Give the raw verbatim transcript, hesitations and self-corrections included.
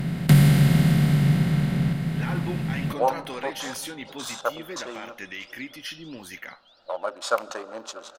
L'album ha incontrato recensioni positive da parte dei critici di musica. Or maybe seventeen inches.